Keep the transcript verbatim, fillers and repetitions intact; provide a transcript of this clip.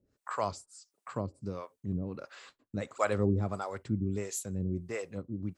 crossed crossed the, you know, the like whatever we have on our to-do list, and then we did. We